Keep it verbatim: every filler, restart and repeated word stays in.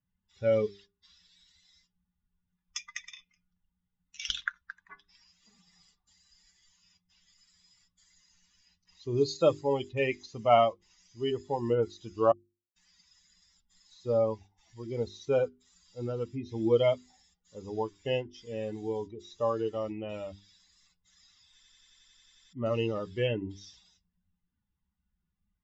So So this stuff only takes about three to four minutes to dry. So we're going to set another piece of wood up as a workbench, and we'll get started on uh, mounting our bins.